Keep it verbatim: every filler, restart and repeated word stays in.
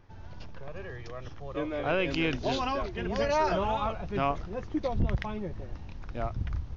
Cut it, or you want to pull it out? I think you just... Pull it out and get a picture. No, I think no. That's two thousand dollar fine right there. Yeah.